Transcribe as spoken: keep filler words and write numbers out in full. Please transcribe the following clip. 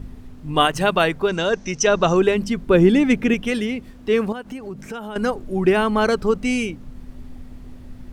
माझ्या बायकोनं तिच्या बाहुल्यांची पहिली विक्री केली तेव्हा ती उत्साहानं उड्या मारत होती.